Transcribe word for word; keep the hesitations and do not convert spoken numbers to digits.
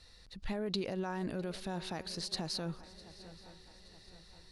to parody a line out of Fairfax's Tasso.